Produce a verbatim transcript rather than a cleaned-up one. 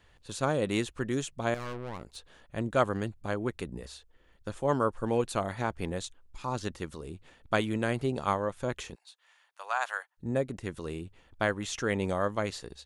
Society is produced by our wants, and government by wickedness. The former promotes our happiness positively by uniting our affections, the latter negatively by restraining our vices.